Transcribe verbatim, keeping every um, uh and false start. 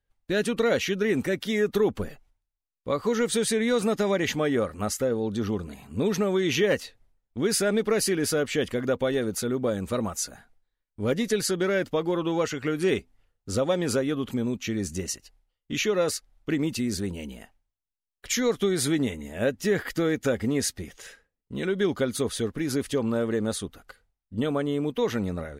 «Пять утра, Щедрин, какие трупы?» «Похоже, все серьезно, товарищ майор», — настаивал дежурный. «Нужно выезжать. Вы сами просили сообщать, когда появится любая информация. Водитель собирает по городу ваших людей. За вами заедут минут через десять. Еще раз примите извинения». К черту извинения от тех, кто и так не спит. Не любил Кольцов сюрпризы в темное время суток. Днем они ему тоже не нравились.